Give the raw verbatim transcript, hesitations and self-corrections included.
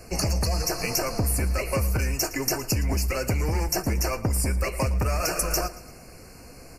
Vem com a buceta pra frente que eu vou te mostrar de novo. Vem com a buceta pra trás.